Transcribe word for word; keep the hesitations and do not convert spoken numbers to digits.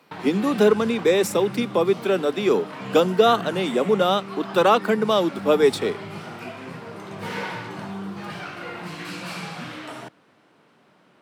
હિન્દુ ધર્મની બે સૌથી પવિત્ર નદીઓ ગંગા અને યમુના ઉત્તરાખંડમાં ઉદ્ભવે છે.